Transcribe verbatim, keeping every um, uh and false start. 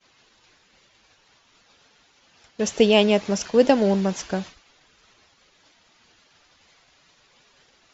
расстояние от москвы до мурманска